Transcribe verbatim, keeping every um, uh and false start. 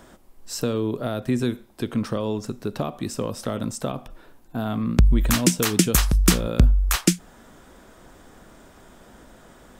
So uh, these are the controls at the top. You saw start and stop. Um, we can also adjust the